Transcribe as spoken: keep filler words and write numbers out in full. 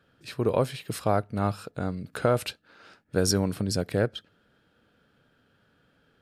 Ich wurde häufig gefragt nach ähm, Curved-Versionen von dieser Cap.